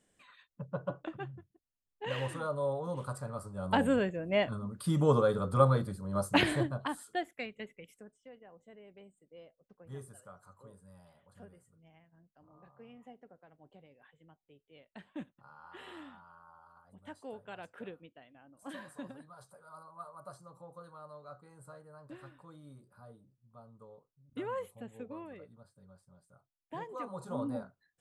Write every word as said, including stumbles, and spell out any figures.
いや、もうそれはあの、各々の価値観ありますんで、ああ、そうの、ですよね。あの、キーボードがいいとかドラムがいいという人もいますんで。あ、確かに確かに。ちょっと私はじゃあおしゃれベースで男にベなーっスでたすらか、ちかっこいいょっですね。おしと、そうでゃれベース。すね。なんかもう学園祭とかからもうキャリアが始まっていて、あー、あー、もう他いました、い校から来るました。みたいな、あの、そうそうそう、いました。あの、わ私の高校でもあの、学園祭でなんかかっこいい、はい、バンド、いま男女した、混合バンすごい。ドがいました、いました、いました。僕は男女もちろんね、混合。